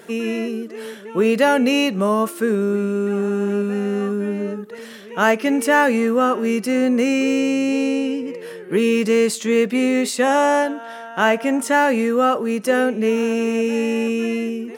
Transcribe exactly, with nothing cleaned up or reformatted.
We don't need more food. I can tell you what we do need. Redistribution. I can tell you what we don't need.